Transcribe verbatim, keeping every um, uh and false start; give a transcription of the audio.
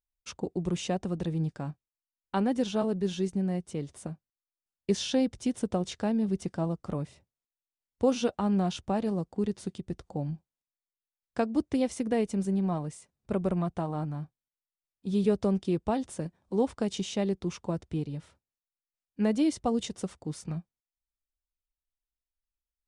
у брусчатого дровяника. Она держала безжизненное тельце. Из шеи птицы толчками вытекала кровь. Позже Анна ошпарила курицу кипятком. «Как будто я всегда этим занималась», – пробормотала она. Ее тонкие пальцы ловко очищали тушку от перьев. «Надеюсь, получится вкусно».